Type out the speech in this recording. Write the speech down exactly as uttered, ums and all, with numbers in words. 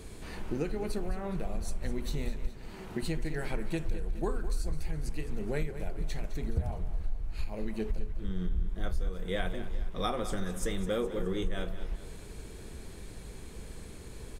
We look at what's around us, and we can't we can't figure out how to get there. Work sometimes get in the way of that. We try to figure out how do we get there. Mm, absolutely, yeah. I think a lot of us are in that same boat where we have